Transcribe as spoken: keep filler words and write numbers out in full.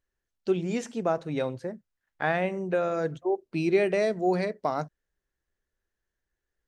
तो लीज की बात हुई है उनसे, एंड जो पीरियड है वो है पाँच